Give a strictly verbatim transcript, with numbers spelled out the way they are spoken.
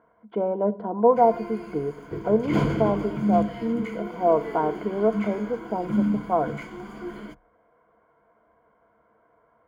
The jailer tumbled out of his bed, only to find himself seized and held by a pair of painted sons of the forest.